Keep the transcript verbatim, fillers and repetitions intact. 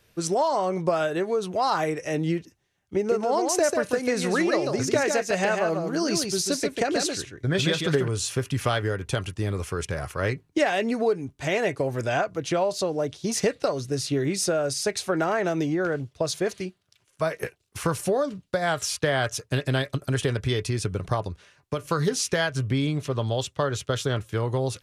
It was long, but it was wide, and you. I mean, the, the long snapper thing is real. real. These, These guys, guys have to have, have a really specific, specific chemistry. chemistry. The miss yesterday was fifty-five yard attempt at the end of the first half, right? Yeah, and you wouldn't panic over that, but you also, like, he's hit those this year. He's uh, six for nine on the year and plus fifty. But for Forbath stats, and, and I understand the P A Ts have been a problem, but for his stats being, for the most part, especially on field goals,